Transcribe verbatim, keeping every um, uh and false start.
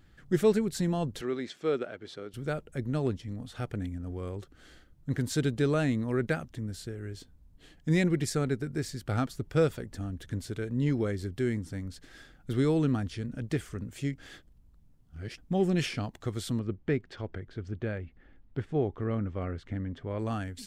We felt it would seem odd to release further episodes without acknowledging what's happening in the world, and considered delaying or adapting the series. In the end, we decided that this is perhaps the perfect time to consider new ways of doing things, as we all imagine a different future. More Than a Shop covers some of the big topics of the day, before coronavirus came into our lives.